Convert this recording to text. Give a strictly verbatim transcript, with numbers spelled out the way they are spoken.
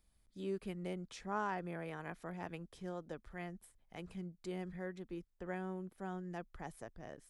You can then try Mariana for having killed the prince and condemn her to be thrown from the precipice.